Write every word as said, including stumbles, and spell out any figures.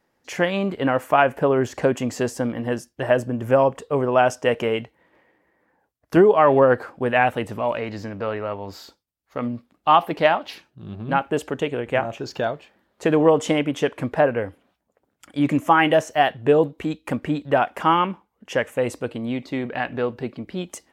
Trained in our Five Pillars coaching system and has, that has been developed over the last decade through our work with athletes of all ages and ability levels, from off the couch, mm-hmm. not this particular couch, not this couch, to the world championship competitor. You can find us at build peak compete dot com. Check Facebook and YouTube at build peak compete.